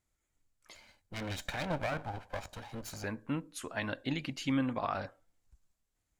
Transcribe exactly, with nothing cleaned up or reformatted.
Nämlich keine Wahlbeobachter hinzusenden zu einer illegitimen Wahl.